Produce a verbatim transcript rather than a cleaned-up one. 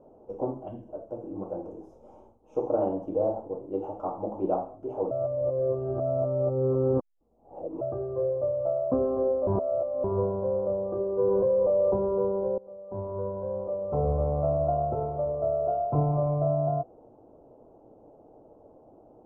لكم أن أترك المتندرس. شكرا على الانتباه، وإلى الحلقة مقبلة بحول